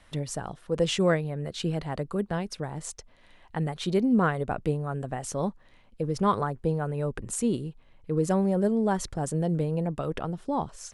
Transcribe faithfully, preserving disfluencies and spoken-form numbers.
herself with assuring him that she had had a good night's rest, and that she didn't mind about being on the vessel. It was not like being on the open sea. It was only a little less pleasant than being in a boat on the Floss.